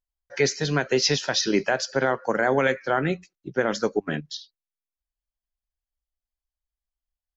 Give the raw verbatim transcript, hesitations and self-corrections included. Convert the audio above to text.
aquestes mateixes facilitats per al correu electrònic i per als documents.